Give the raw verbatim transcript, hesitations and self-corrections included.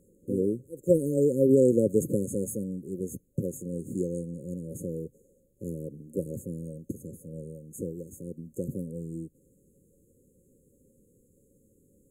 Mm-hmm. I, I really love this process, and it was personally healing and also um, gratifying professionally, and so yes, I'm definitely